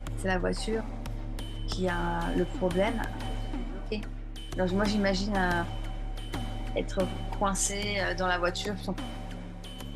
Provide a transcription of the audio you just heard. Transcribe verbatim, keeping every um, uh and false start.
c'est la voiture qui a le problème. Et donc moi j'imagine euh, être coincé dans la voiture sans